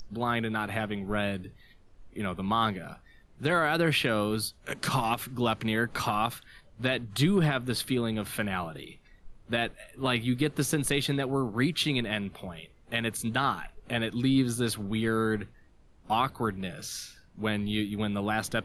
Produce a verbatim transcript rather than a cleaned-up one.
blind and not having read, you know, the manga. There are other shows, cough, Gleipnir, cough, that do have this feeling of finality. That, like, you get the sensation that we're reaching an end point, and it's not. And it leaves this weird awkwardness when you when the last episode